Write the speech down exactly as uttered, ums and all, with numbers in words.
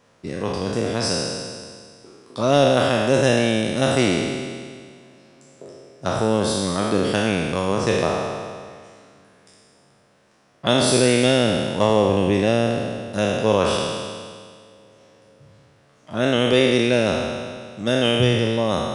في روضة الحسن قال حدثني أخي أخوه اسمه عبد الحميد وهو ثقة عن سليمان وهو ابن بلال القرشي عن عبيد الله من عبيد الله